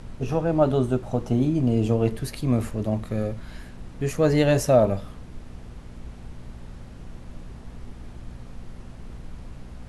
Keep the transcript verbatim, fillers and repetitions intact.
J'aurai ma dose de protéines et j'aurai tout ce qu'il me faut. Donc, euh, je choisirai ça alors.